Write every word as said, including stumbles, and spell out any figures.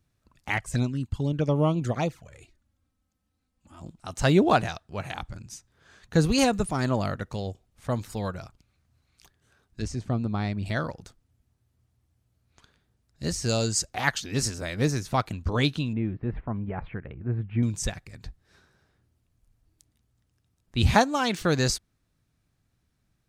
accidentally pull into the wrong driveway. Well, I'll tell you what, what happens. Because we have the final article from Florida. This is from the Miami Herald. This is actually, this is this is fucking breaking news. This is from yesterday. This is June second. The headline for this